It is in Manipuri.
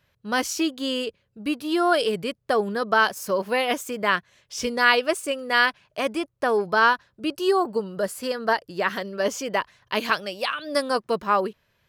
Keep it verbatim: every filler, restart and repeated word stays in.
ꯃꯁꯤꯒꯤ ꯚꯤꯗꯤꯑꯣ ꯑꯦꯗꯤꯠ ꯇꯧꯅꯕ ꯁꯣꯐꯠꯋꯦꯌꯔ ꯑꯁꯤꯅ ꯁꯤꯟꯅꯥꯏꯕꯁꯤꯡꯅ ꯑꯦꯗꯤꯠ ꯇꯧꯕ ꯚꯤꯗꯤꯑꯣꯒꯨꯝꯕ ꯁꯦꯝꯕ ꯌꯥꯍꯟꯕ ꯑꯁꯤꯗ ꯑꯩꯍꯥꯛꯅ ꯌꯥꯝꯅ ꯉꯛꯄ ꯐꯥꯎꯏ ꯫